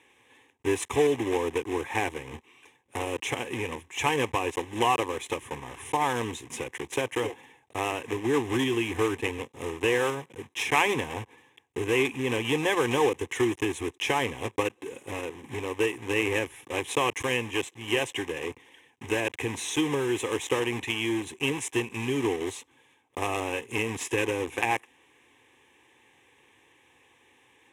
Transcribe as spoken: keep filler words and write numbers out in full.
this Cold War that we're having, uh, China, you know, China buys a lot of our stuff from our farms, et cetera, et cetera. Uh, that we're really hurting uh, there. China, they, you know, you never know what the truth is with China, but uh, you know, they they have. I saw a trend just yesterday that consumers are starting to use instant noodles uh, instead of act.